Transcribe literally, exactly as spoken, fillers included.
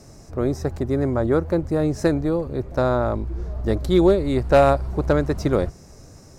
Provincias que tienen mayor cantidad de incendios está Yanquihue y está justamente Chiloé.